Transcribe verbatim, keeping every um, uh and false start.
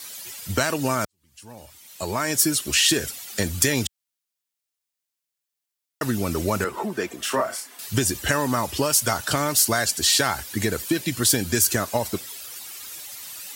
Battle lines will be drawn, alliances will shift, and danger everyone to wonder who they can trust. Visit ParamountPlus.com slash The Shot to get a fifty percent discount off the...